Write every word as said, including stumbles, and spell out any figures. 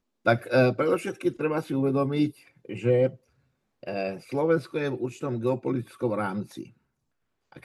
Tak e, predovšetky treba si uvedomiť, že e, Slovensko je v určitom geopolitickom rámci.